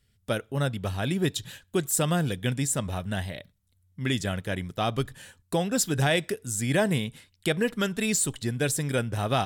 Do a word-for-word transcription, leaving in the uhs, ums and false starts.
ਪਰ ਉਹਨਾਂ ਦੀ ਬਹਾਲੀ ਵਿੱਚ ਕੁਝ ਸਮਾਂ ਲੱਗਣ ਦੀ ਸੰਭਾਵਨਾ ਹੈ। ਮਿਲੀ ਜਾਣਕਾਰੀ ਮੁਤਾਬਕ ਕਾਂਗਰਸ ਵਿਧਾਇਕ ਜ਼ੀਰਾ ਨੇ ਕੈਬਨਿਟ ਮੰਤਰੀ ਸੁਖਜਿੰਦਰ ਸਿੰਘ ਰੰਧਾਵਾ